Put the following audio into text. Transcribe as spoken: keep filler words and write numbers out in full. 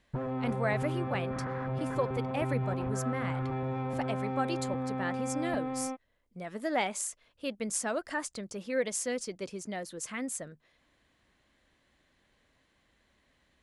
And wherever he went, he thought that everybody was mad, for everybody talked about his nose. Nevertheless, he had been so accustomed to hear it asserted that his nose was handsome